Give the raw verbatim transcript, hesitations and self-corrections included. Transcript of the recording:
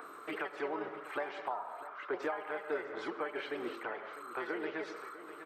Indikation Flashpower. Spezialkräfte, Supergeschwindigkeit. Persönliches